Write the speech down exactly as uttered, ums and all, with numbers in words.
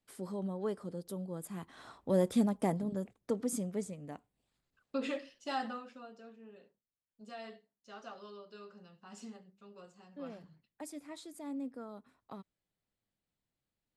符合我们胃口的中国菜，我的天呐，感动的都不行不行的。不是，现在都说就是你在角角落落都有可能发现中国餐对，馆。而且它是在那个